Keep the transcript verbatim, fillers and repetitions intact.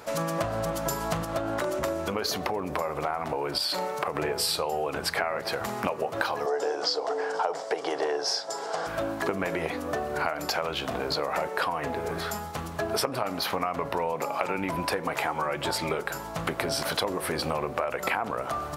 The most important part of an animal is probably its soul and its character, not what colour it is or how big it is, but maybe how intelligent it is or how kind it is. Sometimes when I'm abroad, I don't even take my camera, I just look, because photography is not about a camera.